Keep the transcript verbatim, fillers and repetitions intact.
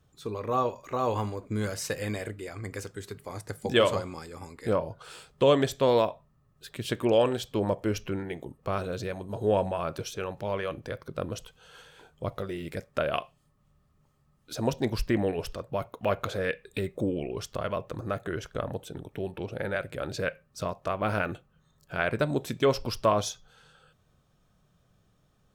Sulla on rau- rauha, mutta myös se energia, minkä sä pystyt vaan sitten fokusoimaan Joo. johonkin. Joo. Toimistolla se kyllä onnistuu, mä pystyn niin kuin pääsemään siihen, mutta mä huomaan, että jos siinä on paljon, tiedätkö, tämmöistä vaikka liikettä ja semmoista niin kuin stimulusta, että vaikka, vaikka se ei kuuluisi tai välttämättä näkyisikään, mutta se niin kuin tuntuu se energia, niin se saattaa vähän häiritä, mutta sitten joskus taas